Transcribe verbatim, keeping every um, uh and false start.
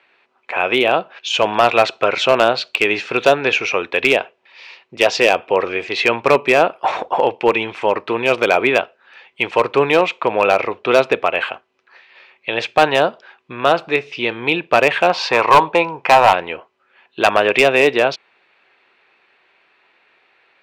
Cada día son más las personas que disfrutan de su soltería, ya sea por decisión propia o por infortunios de la vida, infortunios como las rupturas de pareja. En España, más de cien mil parejas se rompen cada año, la mayoría de ellas